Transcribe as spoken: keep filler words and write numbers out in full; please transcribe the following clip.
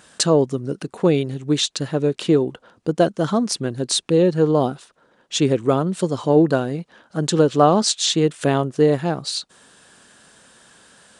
told them that the queen had wished to have her killed, but that the huntsman had spared her life. She had run for the whole day, until at last she had found their house.